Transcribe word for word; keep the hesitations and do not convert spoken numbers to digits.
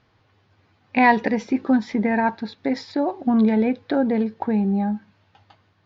È altresì considerato spesso un dialetto del Quenya.